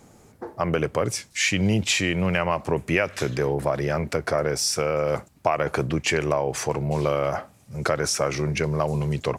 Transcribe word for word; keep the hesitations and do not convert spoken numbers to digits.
ambele părți și nici nu ne-am apropiat de o variantă care să pară că duce la o formulă în care să ajungem la un numitor